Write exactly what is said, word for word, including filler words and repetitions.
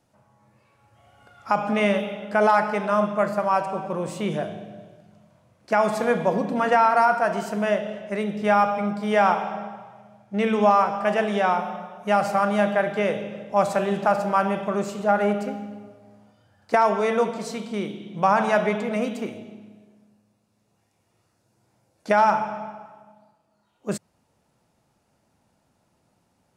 अपने कला के नाम पर समाज को परोसी है। क्या उस समय बहुत मज़ा आ रहा था जिसमें रिंकिया, पिंकिया, नीलुआ, कजलिया या सानिया करके अश्लीलता समाज में परोसी जा रही थी? क्या वे लोग किसी की बहन या बेटी नहीं थी? क्या